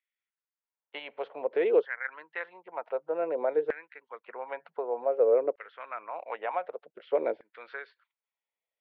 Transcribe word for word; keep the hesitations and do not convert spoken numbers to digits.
Y pues como te digo, o sea, realmente alguien que maltrata a un animal es alguien que en cualquier momento pues va a maltratar a una persona, ¿no? O ya maltrató personas. Entonces,